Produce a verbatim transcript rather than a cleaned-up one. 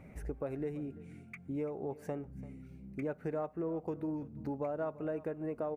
इसके पहले ही ये ऑप्शन, या फिर आप लोगों को दोबारा अप्लाई करने का